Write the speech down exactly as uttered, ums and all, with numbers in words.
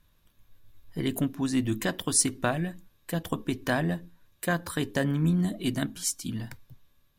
Elle est composée de quatre sépales, quatre pétales, quatre étamines et d'un pistil.